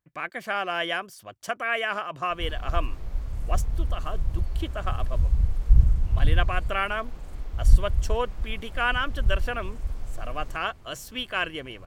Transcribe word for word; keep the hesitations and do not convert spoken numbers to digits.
पाकशालायां स्वच्छतायाः अभावेन अहं वस्तुतः दुःखितः अभवम्। मलिनपात्राणां, अस्वच्छोत्पीठिकानां च दर्शनं सर्वथा अस्वीकार्यमेव।